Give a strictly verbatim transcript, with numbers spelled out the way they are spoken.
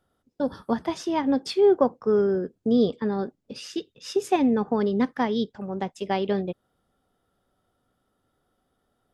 そう私、あの、中国に、あの、し、四川の方に仲いい友達がいるんです。